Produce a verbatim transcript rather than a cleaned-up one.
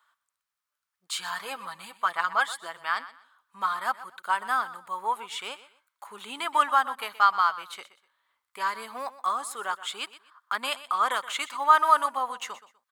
જ્યારે મને પરામર્શ દરમિયાન મારા ભૂતકાળના અનુભવો વિશે ખુલીને બોલવાનું કહેવામાં આવે છે, ત્યારે હું અસુરક્ષિત અને અરક્ષિત હોવાનું અનુભવું છું.